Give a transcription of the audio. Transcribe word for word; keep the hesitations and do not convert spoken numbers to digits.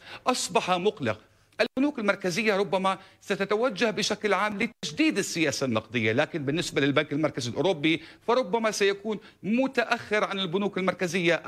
أصبح مقلق. البنوك المركزية ربما ستتوجه بشكل عام لتجديد السياسة النقدية، لكن بالنسبة للبنك المركزي الأوروبي فربما سيكون متأخر عن البنوك المركزية